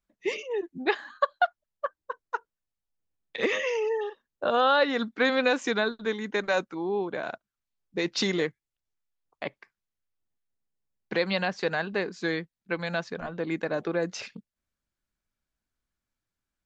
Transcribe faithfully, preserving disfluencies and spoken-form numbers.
Ay, el Premio Nacional de Literatura de Chile. Ec. Premio Nacional de, sí, Premio Nacional de Literatura de Chile.